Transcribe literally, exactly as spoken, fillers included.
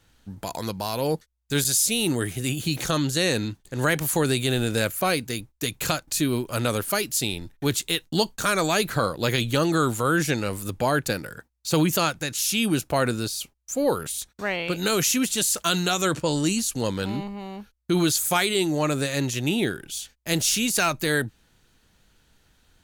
on the bottle. There's a scene where he, he comes in, and right before they get into that fight, they, they cut to another fight scene, which it looked kind of like her, like a younger version of the bartender. So we thought that she was part of this force. Right. But no, she was just another policewoman mm-hmm. who was fighting one of the engineers. And she's out there